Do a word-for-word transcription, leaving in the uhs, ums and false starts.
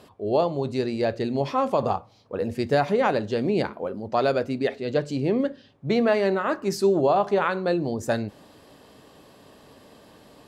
ومديريات المحافظة والانفتاح على الجميع والمطالبة باحتياجاتهم بما ينعكس واقعا ملموسا.